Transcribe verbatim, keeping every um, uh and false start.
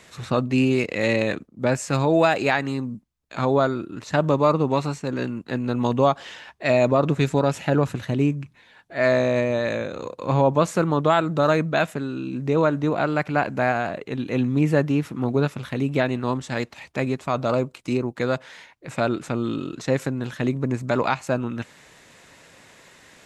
الصوصات دي آه، بس هو يعني هو الشاب برضه باصص ان إن الموضوع آه، برضه فيه فرص حلوة في الخليج. آه، هو بص الموضوع الضرايب بقى في الدول دي وقال لك لا، ده ال- الميزة دي في- موجودة في الخليج، يعني ان هو مش هيحتاج يدفع ضرايب كتير وكده. فشايف ان الخليج بالنسبة له احسن، وان